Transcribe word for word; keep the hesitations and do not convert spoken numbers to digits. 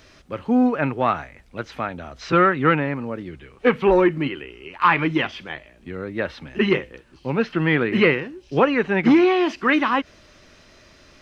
But who and why? Let's find out. Sir, your name and what do you do? Uh, Floyd Mealy. I'm a yes man. You're a yes man? Yes. Well, Mister Mealy. Yes? What do you think of... Yes, great idea.